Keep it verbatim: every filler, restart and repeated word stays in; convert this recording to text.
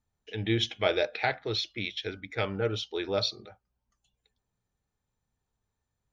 induced by that tactless speech has become noticeably lessened.